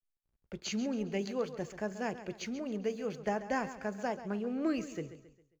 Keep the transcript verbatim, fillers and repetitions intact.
Почему не даешь досказать? Почему не даешь да-да сказать мою мысль?